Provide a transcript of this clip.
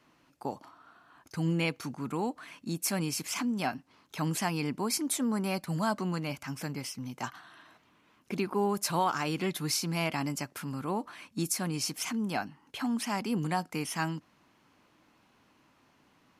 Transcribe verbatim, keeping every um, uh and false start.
동네 북으로 이천이십삼 년 경상일보 신춘문예 동화부문에 당선됐습니다. 그리고 저 아이를 조심해라는 작품으로 이천이십삼 년 평사리 문학대상